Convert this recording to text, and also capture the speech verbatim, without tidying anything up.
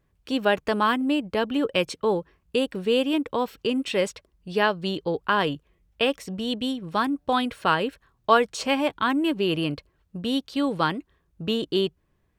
कि वर्तमान में डब्ल्यू एच ओ एक वेरिएंट ऑफ़ इंटरेस्ट या वी ओ आई, x B B one point five और छह अन्य variant B Q one, B eight